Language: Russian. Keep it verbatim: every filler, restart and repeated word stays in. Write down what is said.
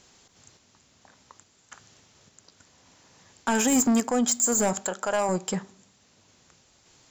а жизнь не кончится завтра караоке